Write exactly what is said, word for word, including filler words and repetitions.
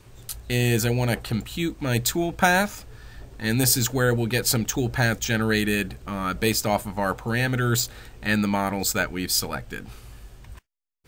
is I want to compute my toolpath, and this is where we'll get some toolpath generated uh, based off of our parameters and the models that we've selected.